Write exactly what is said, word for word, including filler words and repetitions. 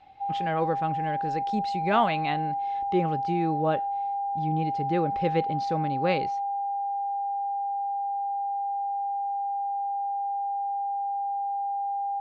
functioner, over functioner, because it keeps you going and being able to do what you needed to do and pivot in so many ways.